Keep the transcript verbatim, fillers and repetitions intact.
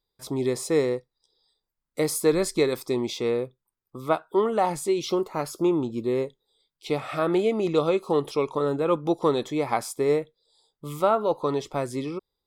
میرسه استرس گرفته میشه و اون لحظه ایشون تصمیم میگیره که همه میله های کنترل کننده رو بکنه توی هسته و واکنش پذیری رو